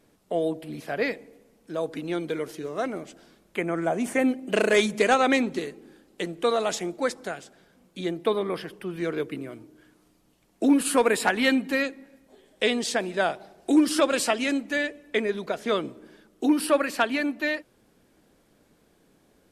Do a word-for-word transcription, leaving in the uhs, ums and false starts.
o utilizaré la opinión de los ciudadanos, que nos la dicen reiteradamente en todas las encuestas y en todos los estudios de opinión. Un sobresaliente en sanidad, un sobresaliente en educación, un sobresaliente